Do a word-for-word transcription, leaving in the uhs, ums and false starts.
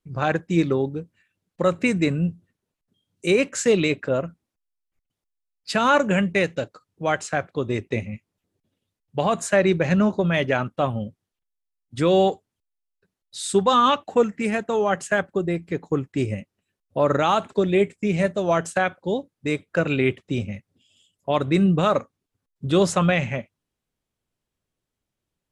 भारतीय लोग प्रतिदिन एक से लेकर चार घंटे तक व्हाट्सएप को देते हैं। बहुत सारी बहनों को मैं जानता हूं जो सुबह आंख खोलती है तो व्हाट्सएप को देख के खोलती है, और रात को लेटती है तो व्हाट्सएप को देखकर लेटती हैं, और दिन भर जो समय है